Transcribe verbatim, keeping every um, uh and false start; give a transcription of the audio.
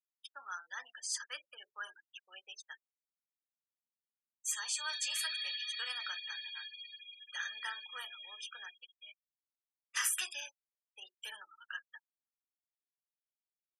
人が何か喋ってる声が聞こえてきた。最初は小さくて聞き取れなかったんだが、だんだん声が大きくなってきて、助けてって言ってるのが分かった。